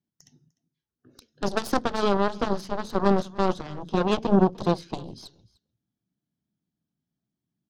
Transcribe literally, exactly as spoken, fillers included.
Es va separar llavors de la seva segona esposa, amb qui havia tingut tres fills.